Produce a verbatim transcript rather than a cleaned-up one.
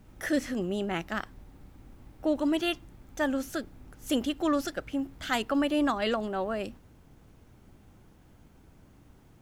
คือถึงมีแม็กอะกูก็ไม่ได้จะรู้สึกสิ่งที่กูรู้สึกกับพี่ไทยก็ไม่ได้น้อยลงนะเว้ย